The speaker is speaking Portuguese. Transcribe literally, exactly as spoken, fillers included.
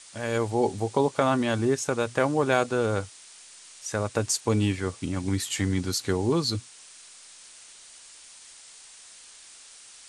É, eu vou, vou colocar na minha lista, dar até uma olhada se ela tá disponível em algum streaming dos que eu uso.